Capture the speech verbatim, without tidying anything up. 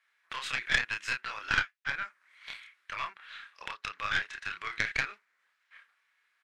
طاسة عدة زبدة ولا حاجة، تمام. ابطل بقى حتة البرجر كده